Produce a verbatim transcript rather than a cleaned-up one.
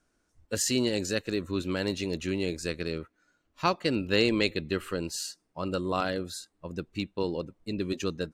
a senior executive who's managing a junior executive, how can they make a difference on the lives of the people or the individual that